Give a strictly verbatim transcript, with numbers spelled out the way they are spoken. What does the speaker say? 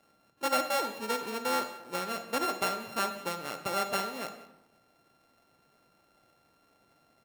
But I think because you know we're not we're not buying fast then, right? But we're buying like